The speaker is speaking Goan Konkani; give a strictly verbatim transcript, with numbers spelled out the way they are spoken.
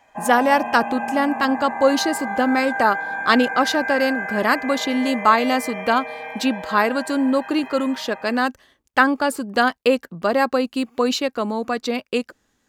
जाल्यार तातूंतल्यान तांकां पयशे सुद्दां मेळटा आनी अश्या तरेन घरांत बशिल्लीं बायलां सुद्दां जीं भायर वचून नोकरी करूंक शकनात तांकां सुद्दां एक बऱ्या पैकी पयशे कमोवपाचें एक